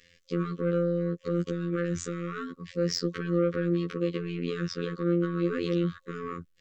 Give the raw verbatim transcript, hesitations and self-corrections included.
Yo me acuerdo cuando estaba embarazada, fue súper duro para mí porque yo vivía sola con mi novio y él no estaba.